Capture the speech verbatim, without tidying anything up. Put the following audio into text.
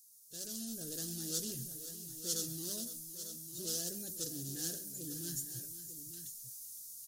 Votaron la gran mayoría, pero no llegaron a terminar el máster.